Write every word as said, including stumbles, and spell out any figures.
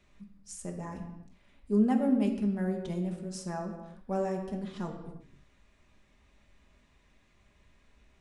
said I. "You'll never make a Mary Jane of yourself while I can help it."